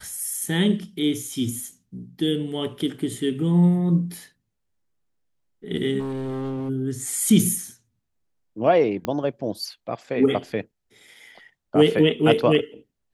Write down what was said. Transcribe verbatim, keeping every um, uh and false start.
cinq et six. Donne-moi quelques secondes. Euh, six. Ouais, bonne réponse. Parfait, Oui, parfait, oui, parfait. oui, À oui, toi. oui.